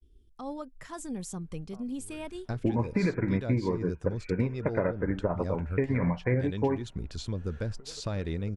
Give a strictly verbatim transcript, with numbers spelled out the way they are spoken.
Oh, a cousin or something, didn't he say, Eddie? Uno stile primitivo ed espressionista caratterizzato da un segno materico